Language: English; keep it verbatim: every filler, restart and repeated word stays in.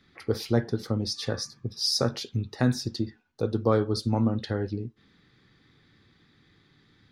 It reflected from his chest with such intensity that the boy was momentarily